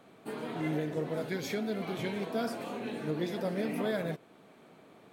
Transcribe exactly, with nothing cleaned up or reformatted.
Y la incorporación de nutricionistas lo que hizo también fue